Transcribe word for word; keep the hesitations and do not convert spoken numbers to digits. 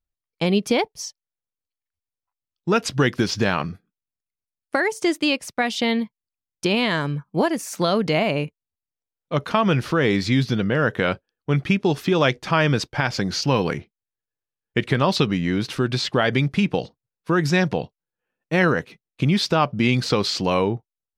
Any tips? Let's break this down. First is the expression, damn, what a slow day. A common phrase used in America when people feel like time is passing slowly. It can also be used for describing people. For example, Eric, can you stop being so slow?